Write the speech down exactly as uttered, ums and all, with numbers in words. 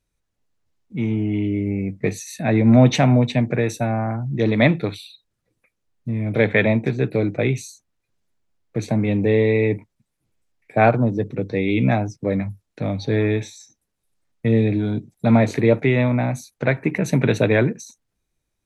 y pues hay mucha, mucha empresa de alimentos, eh, referentes de todo el país, pues también de carnes, de proteínas, bueno, entonces el- la maestría pide unas prácticas empresariales